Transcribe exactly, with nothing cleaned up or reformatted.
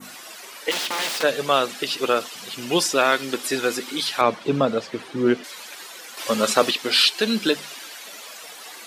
Ich weiß ja immer, ich oder ich muss sagen, beziehungsweise ich habe immer das Gefühl, und das habe ich bestimmt